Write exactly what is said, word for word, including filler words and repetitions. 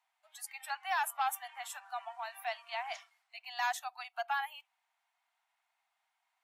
जिसके चलते आसपास में दहशत का माहौल फैल गया है, लेकिन लाश का कोई पता नहीं